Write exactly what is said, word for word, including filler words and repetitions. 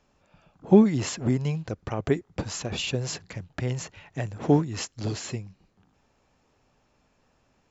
who is winning the public perceptions campaigns and who is losing